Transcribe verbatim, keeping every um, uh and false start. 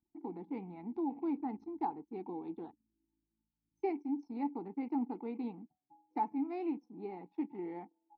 政府的税年度汇算清缴的结果为准。现行企业所得税政策规定，小型微利企业是指